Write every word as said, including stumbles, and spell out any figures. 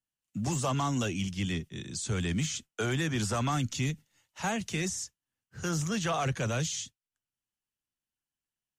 bu zamanla ilgili e, söylemiş. Öyle bir zaman ki herkes hızlıca arkadaş,